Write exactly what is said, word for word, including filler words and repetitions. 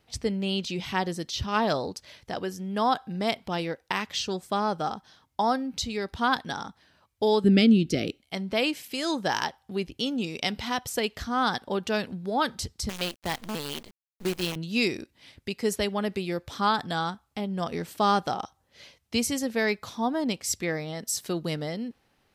the need you had as a child that was not met by your actual father onto your partner or the menu date, and they feel that within you, and perhaps they can't or don't want to meet that need within you because they want to be your partner and not your father. This is a very common experience for women